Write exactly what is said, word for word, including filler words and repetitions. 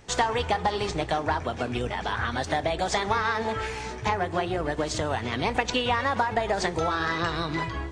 Costa Rica, Belize, Nicaragua, Bermuda, Bahamas, Tobago, San Juan, Paraguay, Uruguay, Suriname, and French Guiana, Barbados, and Guam.